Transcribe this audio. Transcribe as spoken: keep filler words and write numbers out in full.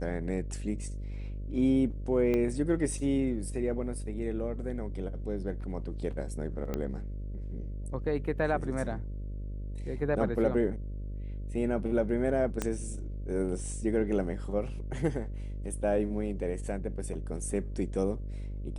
está en Netflix. Y pues yo creo que sí sería bueno seguir el orden, aunque la puedes ver como tú quieras, no hay problema. Ujú. Ok, ¿qué tal la Sí, sí, sí. primera? ¿Qué, qué te No, pues la pareció? pri- sí, no, pues la primera pues es, es yo creo que la mejor. Está ahí muy interesante pues el concepto y todo. Y